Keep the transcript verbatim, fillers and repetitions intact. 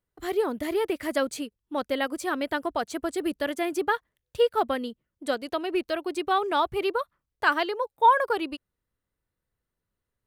ଭାରି ଅନ୍ଧାରିଆ ଦେଖାଯାଉଛି । ମତେ ଲାଗୁଛି ଆମେ ତାଙ୍କ ପଛେ ପଛେ ଭିତର ଯାଏଁ ଯିବା ଠିକ୍ ହବନି । ଯଦି ତମେ ଭିତରକୁ ଯିବ ଆଉ ନ ଫେରିବ, ତା'ହେଲେ ମୁଁ କ'ଣ କରିବି?